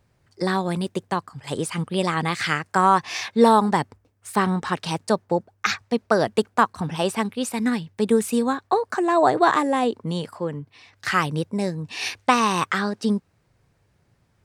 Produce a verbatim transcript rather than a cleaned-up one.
เล่าไว้ใน TikTok ของ Play is Hungry แล้วนะคะก็ลองแบบฟังพอดแคสต์จบปุ๊บอะไปเปิด TikTok ของ Play is Hungry ซะหน่อยไปดูซิว่าโอ้เขาเล่าไว้ว่าอะไรนี่คุณขายนิดนึงแต่เอาจริง